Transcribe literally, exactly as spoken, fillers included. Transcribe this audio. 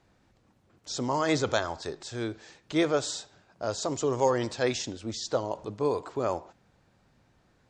surmise about it, to give us uh, some sort of orientation as we start the book? Well,